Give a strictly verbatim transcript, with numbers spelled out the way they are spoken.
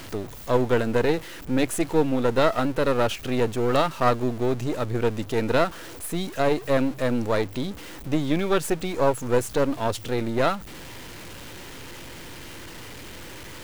ಅವುಗಳೆಂದರೆ ಮೆಕ್ಸಿಕೋ ಮೂಲದ ಅಂತಾರಾಷ್ಟ್ರೀಯ ಜೋಳ ಹಾಗೂ ಗೋಧಿ ಅಭಿವೃದ್ಧಿ ಕೇಂದ್ರ CIMMYT, the university of western Australia,